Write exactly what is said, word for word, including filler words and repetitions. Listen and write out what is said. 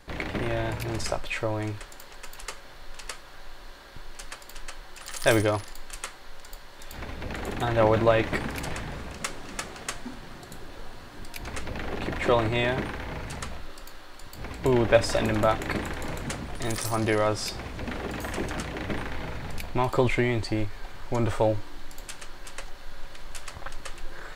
Yeah, let me stop trolling. There we go. And I would like keep trolling here. Ooh, they're sending back into Honduras. More cultural unity, wonderful.